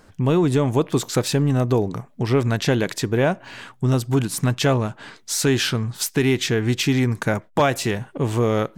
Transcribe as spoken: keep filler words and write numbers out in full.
Мы уйдем в отпуск совсем ненадолго. Уже в начале октября у нас будет сначала сейшн, встреча, вечеринка, пати в